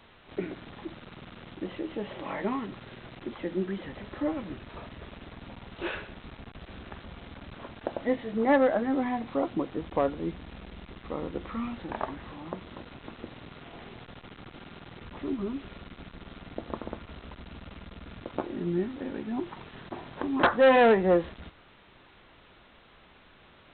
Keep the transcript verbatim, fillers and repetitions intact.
This should just slide on. It shouldn't be such a problem. This is never, I've never had a problem with this part of the, part of the process before. Come on. In there, there we go. Come on, there it is.